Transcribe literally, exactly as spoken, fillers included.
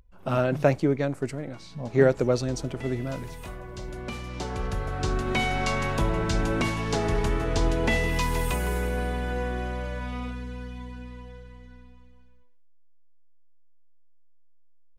Uh, and thank you again for joining us well, here thanks. at the Wesleyan Center for the Humanities.